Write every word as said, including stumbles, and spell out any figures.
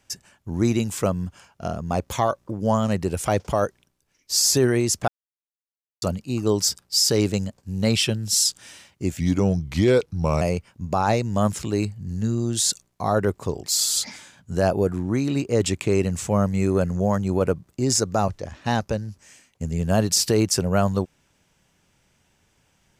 reading from uh, my part one. I did a five-part series on Eagles Saving Nations. If you don't get my bi-monthly news articles that would really educate, inform you, and warn you what is about to happen in the United States and around the world,